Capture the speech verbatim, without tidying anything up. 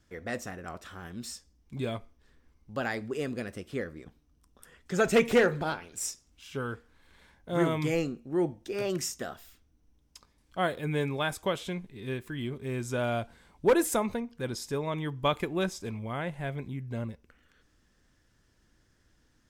your bedside at all times. Yeah. But I am going to take care of you. Because I take care of mines. Sure. Real um, gang, real gang stuff. All right, and then last question uh, for you is, uh, what is something that is still on your bucket list, and why haven't you done it?